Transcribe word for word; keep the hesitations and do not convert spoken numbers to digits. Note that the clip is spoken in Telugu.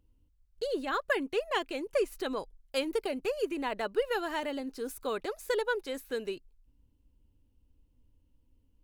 ఈ యాప్ అంటే నాకెంత ఇష్టమో, ఎందుకంటే ఇది నా డబ్బు వ్యవహారాలను చూసుకోవటం సులభం చేస్తుంది.